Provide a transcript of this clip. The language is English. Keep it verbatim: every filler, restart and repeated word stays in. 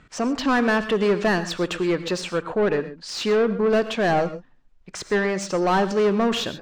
Sometime after the events which we have just recorded, Sieur Boulatruelle experienced a lively emotion.